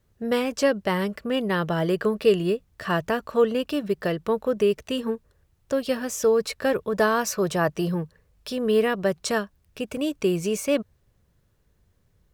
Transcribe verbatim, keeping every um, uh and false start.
मैं जब बैंक में नाबालिगों के लिए खाता खोलने के विकल्पों को देखती हूँ तो यह सोच कर उदास हो जाती हूँ कि मेरा बच्चा कितनी तेजी से